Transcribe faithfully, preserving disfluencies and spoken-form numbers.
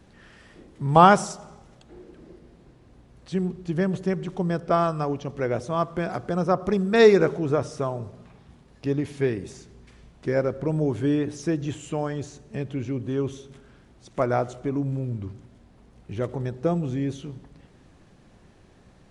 Mas tivemos tempo de comentar na última pregação apenas a primeira acusação que ele fez, que era promover sedições entre os judeus espalhados pelo mundo. Já comentamos isso.